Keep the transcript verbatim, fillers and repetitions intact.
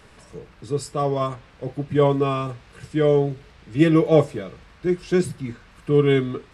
została okupiona krwią wielu ofiar. Tych wszystkich, którym